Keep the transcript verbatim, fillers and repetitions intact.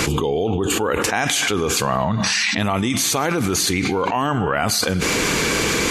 of gold, which were attached to the throne, and on each side of the seat were armrests, and